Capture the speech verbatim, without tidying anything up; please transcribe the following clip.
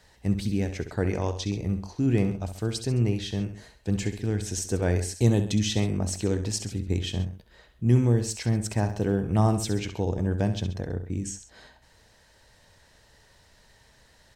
in pediatric cardiology, including a first-in-nation ventricular assist device in a Duchenne muscular dystrophy patient, numerous transcatheter non-surgical intervention therapies,